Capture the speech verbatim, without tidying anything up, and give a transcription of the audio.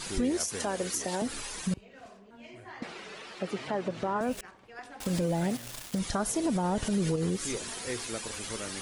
Prince taught himself as he felt the barrel from the land and tossing about on the waves.